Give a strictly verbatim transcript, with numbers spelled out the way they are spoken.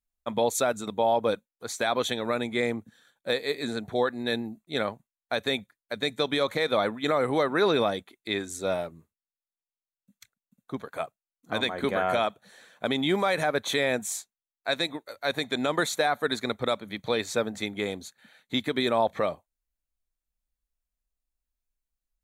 on both sides of the ball, but establishing a running game is important. And, you know, I think I think they'll be okay, though. I You know, who I really like is um, Cooper Kupp. I oh think Cooper God. Kupp. I mean, you might have a chance. I think I think the number Stafford is going to put up if he plays seventeen games, he could be an all-pro.